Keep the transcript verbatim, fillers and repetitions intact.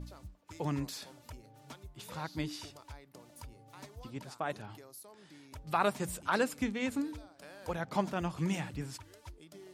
Und ich frage mich, wie geht es weiter? War das jetzt alles gewesen? Oder kommt da noch mehr? Dieses